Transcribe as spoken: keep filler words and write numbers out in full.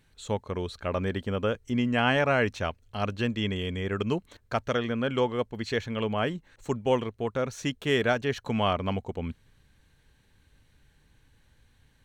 സോക്കറൂസ് കടന്നിരിക്കുന്നത്. ഇനി ഞായറാഴ്ച അർജന്റീനയെ നേരിടുന്നു. ഖത്തറിൽ നിന്ന് ലോകകപ്പ് വിശേഷങ്ങളുമായി football reporter C K Rajesh Kumar നമുക്കൊപ്പം.